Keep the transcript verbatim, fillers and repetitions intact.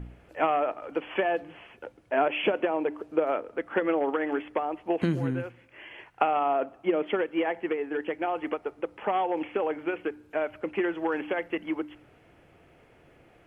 uh, the feds uh, shut down the, the the criminal ring responsible for mm-hmm. this. Uh, you know, sort of deactivated their technology, but the, the problem still existed. Uh, if computers were infected, you would